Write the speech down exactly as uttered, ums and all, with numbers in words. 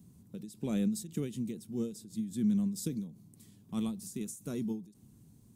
a display, and the situation gets worse as you zoom in on the signal. I'd like to see a stable